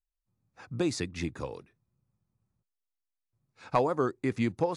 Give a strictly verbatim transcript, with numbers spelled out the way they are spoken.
Basic G-code. However, if you post